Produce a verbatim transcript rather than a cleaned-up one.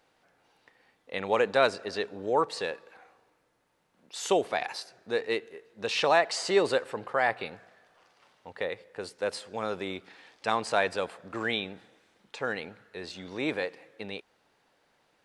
And what it does is it warps it so fast. The, it, the shellac seals it from cracking, okay, because that's one of the downsides of green turning, is you leave it in the